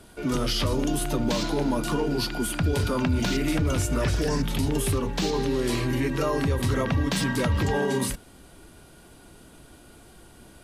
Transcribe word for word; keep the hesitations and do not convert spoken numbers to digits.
На шалу с табаком, а кровушку с потом. Не бери нас на понт, мусор подлый. Видал я в гробу тебя, клоун.